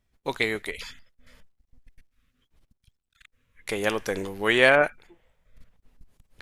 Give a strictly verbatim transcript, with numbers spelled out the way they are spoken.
Ok, ok. Ok, ya lo tengo. Voy a